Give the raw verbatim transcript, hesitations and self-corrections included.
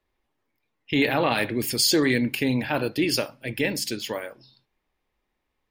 He allied with the Syrian king Hadadezer against Israel.